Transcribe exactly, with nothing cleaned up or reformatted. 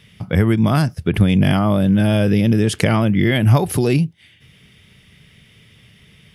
every month between now and uh, the end of this calendar year. And hopefully